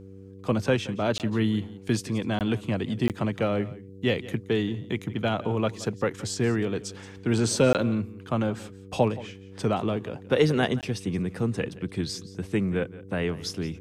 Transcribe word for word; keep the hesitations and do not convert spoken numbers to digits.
connotation, but actually revisiting it now and looking at it, you do kind of go, yeah, it could be, it could be that, or like you said, breakfast cereal. It's there is a certain kind of polish to that logo. But isn't that interesting in the context? Because the thing that they obviously